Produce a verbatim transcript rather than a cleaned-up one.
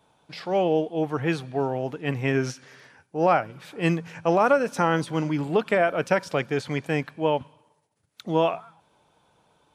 control over his world and his life. And a lot of the times when we look at a text like this and we think, well, well,